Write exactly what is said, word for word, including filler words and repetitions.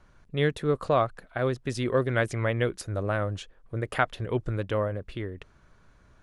Near two o'clock, I was busy organizing my notes in the lounge when the captain opened the door and appeared.